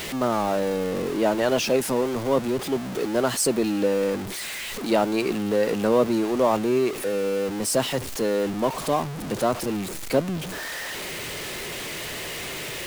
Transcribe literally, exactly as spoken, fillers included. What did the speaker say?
مع يعني انا شايف اهو ان هو بيطلب ان انا احسب ال يعني ال اللي هو بيقولوا عليه مساحة المقطع بتاعة الكابل.